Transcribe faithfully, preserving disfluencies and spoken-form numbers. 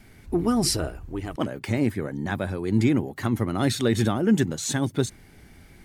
Well, sir, we have... Well, okay, if you're a Navajo Indian or come from an isolated island in the South Pacific...